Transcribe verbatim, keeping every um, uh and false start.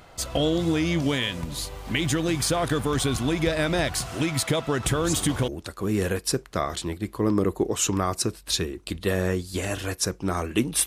only wins. Major League Soccer versus Liga M X. Leagues Cup returns to... Takový je receptář někdy kolem roku osmnáct set tři, kde je recept na Linz